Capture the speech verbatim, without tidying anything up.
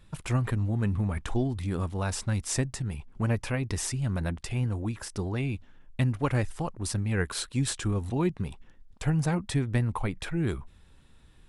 A drunken woman whom I told you of last night said to me, when I tried to see him and obtain a week's delay, and what I thought was a mere excuse to avoid me, turns out to have been quite true.